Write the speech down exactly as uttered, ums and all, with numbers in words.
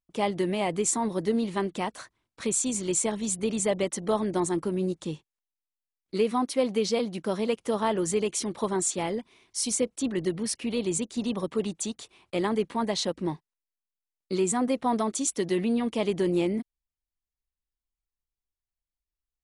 cale de mai à décembre deux mille vingt-quatre, précisent les services d'Elisabeth Borne dans un communiqué. L'éventuel dégel du corps électoral aux élections provinciales, susceptible de bousculer les équilibres politiques, est l'un des points d'achoppement. Les indépendantistes de l'Union calédonienne,